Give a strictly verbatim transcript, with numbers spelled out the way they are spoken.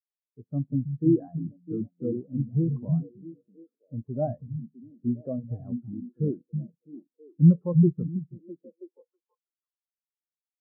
There's something C A who is still in her crisis, and today he's going to help you too. In the process of